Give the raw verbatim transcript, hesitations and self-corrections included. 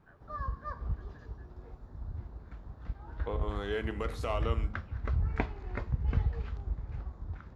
آه يعني مرسى علم.